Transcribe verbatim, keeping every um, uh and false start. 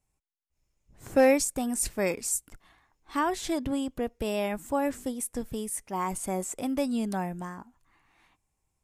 First things first, how should we prepare for face-to-face classes in the new normal?